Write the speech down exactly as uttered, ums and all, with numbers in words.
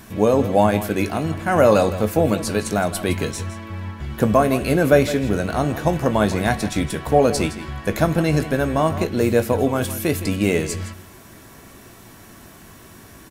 worldwide for the unparalleled performance of its loudspeakers. Combining innovation with an uncompromising attitude to quality, the company has been a market leader for almost fifty years